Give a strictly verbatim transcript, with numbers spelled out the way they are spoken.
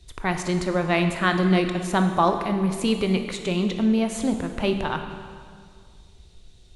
pressed into Ravaine's hand a note of some bulk and received in exchange a mere slip of paper.